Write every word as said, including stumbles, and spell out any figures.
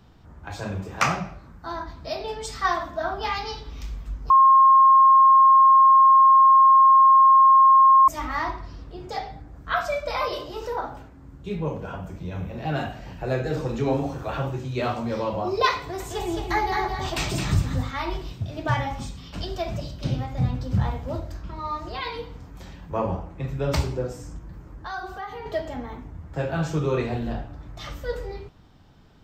عشان الامتحان؟ اه لاني مش حافظه ويعني ساعات انت عشر دقايق يا دوب. كيف بابا بدي احفظك اياهم؟ يعني انا هلا بدي ادخل جوا مخك واحفظك اياهم يا بابا؟ لا بس يعني انا بحب اسمع لحالي اللي بعرفش، انت بتحكي لي مثلا كيف اربطهم يعني. بابا انت درست الدرس؟ اه وفهمته كمان. طيب انا شو دوري هلا؟ تحفظني.